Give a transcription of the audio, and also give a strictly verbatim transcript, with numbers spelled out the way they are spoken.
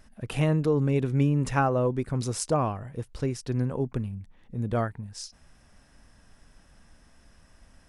A candle made of mean tallow becomes a star if placed in an opening in the darkness.